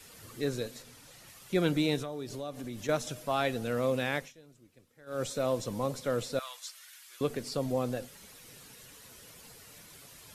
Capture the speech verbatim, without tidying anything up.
is it? Human beings always love to be justified in their own actions. We compare ourselves amongst ourselves. We look at someone that